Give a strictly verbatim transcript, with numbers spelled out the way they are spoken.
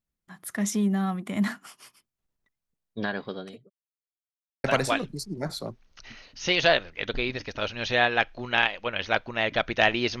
懐かしいなみたいna. Naruhodo, ¿eh? Me parece loquísimo eso. Sí, o sea, es lo que dices, que Estados Unidos era la cuna, bueno, es la cuna del capitalismo.